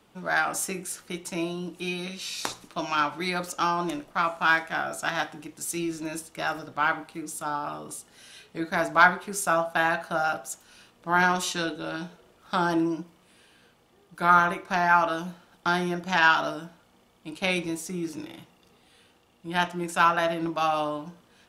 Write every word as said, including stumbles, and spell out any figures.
around six fifteen ish. Put my ribs on in the crock pot because I have to get the seasonings together. The barbecue sauce. It requires barbecue sauce, five cups, brown sugar, honey, garlic powder, onion powder, and Cajun seasoning. You have to mix all that in the bowl.